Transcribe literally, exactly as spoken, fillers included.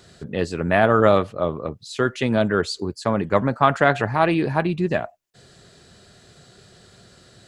Is it a matter of, of, of searching under with so many government contracts, or how do you how do you do that?